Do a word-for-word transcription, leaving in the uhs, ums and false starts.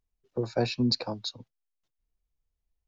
Professions Council.